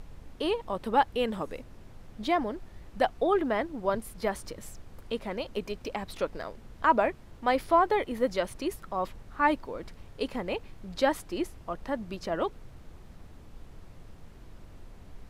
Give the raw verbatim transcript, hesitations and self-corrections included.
এ অথবা এন হবে। যেমন the old man wants justice, এখানে এটি একটি অ্যাবস্ট্রাক্ট নাউন। আবার my father is a justice of high court, এখানে জাস্টিস অর্থাৎ বিচারক